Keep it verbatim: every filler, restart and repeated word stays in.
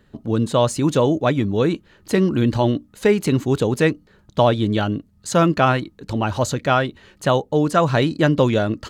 援助小組委員會正聯同非政府組織、代言人、商界同埋學術界就澳洲喺印度洋